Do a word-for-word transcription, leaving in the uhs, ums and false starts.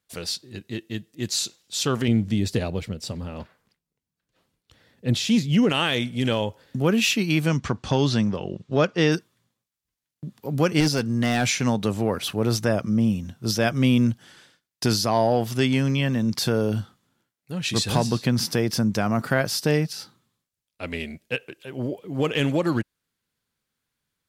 office. It, it, it it's serving the establishment somehow. And she's, you and I, you know, what is she even proposing though? What is, what is a national divorce? What does that mean? Does that mean dissolve the union into no, she Republican says, states and Democrat states? I mean, what, and what are